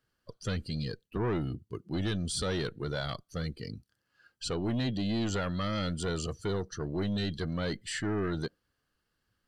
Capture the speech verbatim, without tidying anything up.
thinking it through, but we didn't say it without thinking. So we need to use our minds as a filter. We need to make sure that